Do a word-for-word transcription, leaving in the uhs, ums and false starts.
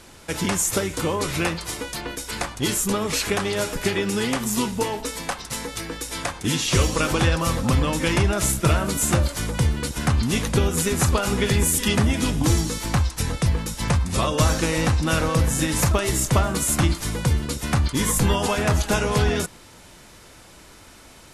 Золотистой кожи и с ножками от коренных зубов. Еще проблема, много иностранцев, никто здесь по-английски не губу. Балакает народ здесь по-испански, и снова я второе